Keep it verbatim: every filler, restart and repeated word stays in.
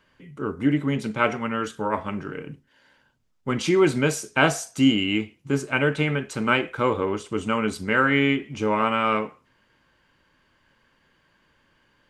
or beauty queens and pageant winners for a hundred. When she was Miss S D, this Entertainment Tonight co-host was known as Mary Joanna